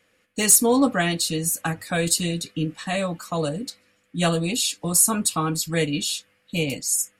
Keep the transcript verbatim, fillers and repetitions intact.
Their smaller branches are coated in pale-coloured, yellowish or sometimes reddish hairs.